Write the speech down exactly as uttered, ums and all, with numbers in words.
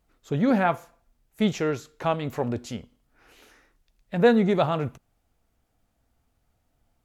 So you have features coming from the team. And then you give one hundred